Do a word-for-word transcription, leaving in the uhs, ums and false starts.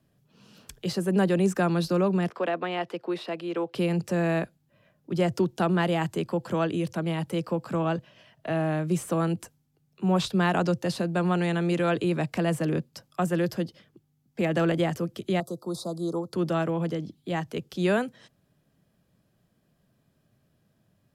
És ez egy nagyon izgalmas dolog, mert korábban játékújságíróként ugye tudtam már játékokról, írtam játékokról, viszont most már adott esetben van olyan, amiről évekkel ezelőtt, azelőtt, hogy például egy játék, játékújságíró tud arról, hogy egy játék kijön,